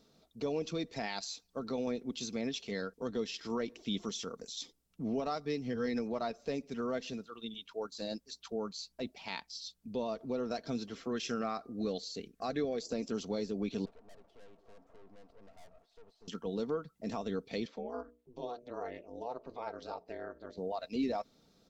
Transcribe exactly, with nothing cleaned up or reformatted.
go into a pass or go in, which is managed care, or go straight fee for service. What I've been hearing and what I think the direction that they're leaning towards in is towards a pass. But whether that comes into fruition or not, we'll see. I do always think there's ways that we can look at Medicaid for improvement in how services are delivered and how they are paid for. But there are a lot of providers out there. There's a lot of need out there.